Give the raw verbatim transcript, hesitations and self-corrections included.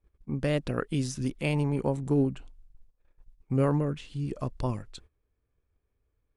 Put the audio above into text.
Better is the enemy of good, murmured he apart.